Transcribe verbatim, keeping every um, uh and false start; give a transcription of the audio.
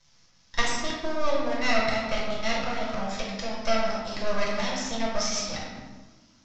Así pudo el monarca terminar con el conflicto interno y gobernar sin oposición.